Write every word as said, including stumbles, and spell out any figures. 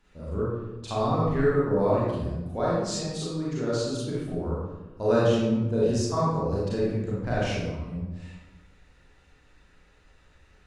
However, Tom appeared abroad again, quite as handsomely dressed as before, alleging that his uncle had taken compassion on him